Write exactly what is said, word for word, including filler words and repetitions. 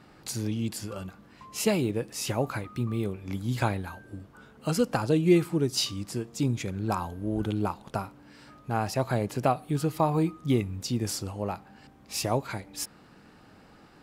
知遇之恩啊，夏野的小凯并没有离开老屋，而是打着岳父的旗帜竞选老屋的老大。那小凯也知道，又是发挥演技的时候了。小凯